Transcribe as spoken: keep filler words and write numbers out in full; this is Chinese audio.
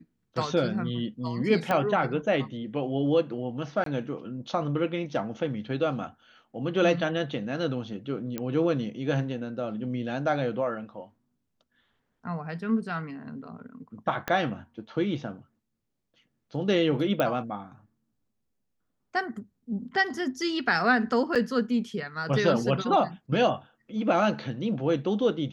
不是你你月票价格再低，不我我我们算个就上次不是跟你讲过费米推断嘛，我们就来讲讲简单的东西，就你我就问你一个很简单的道理，就米兰大概有多少人口？啊，我还真不知道米兰有多少人口。大概嘛，就推一下嘛，总得有个一百万吧。但不但这这一百万都会坐地铁吗？不是，我知道没有一百万肯定不会都坐地